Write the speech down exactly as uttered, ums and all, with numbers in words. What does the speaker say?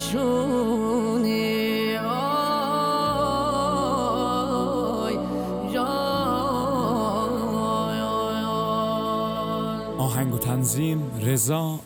শুনে آهنگ و تنظیم رضا